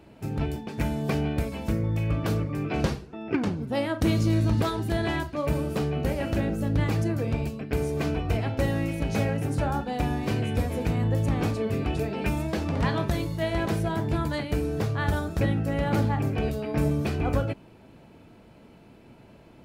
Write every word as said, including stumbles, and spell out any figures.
They have peaches and plums and apples. They have grapes and nectarines. They have berries and cherries and strawberries dancing in the tangerine trees. I don't think they ever saw it coming. I don't think they ever had a clue.